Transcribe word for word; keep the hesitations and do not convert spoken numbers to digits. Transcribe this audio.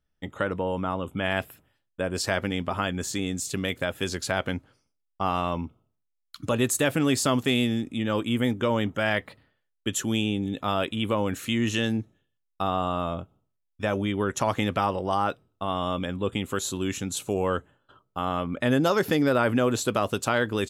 incredible amount of math that is happening behind the scenes to make that physics happen. Um, but it's definitely something, you know, even going back between uh, Evo and Fusion, uh, that we were talking about a lot um, and looking for solutions for. Um, and another thing that I've noticed about the tire glitch